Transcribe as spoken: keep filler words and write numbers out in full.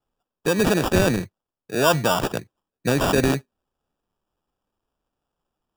Don't misunderstand me. Love Boston. Nice city.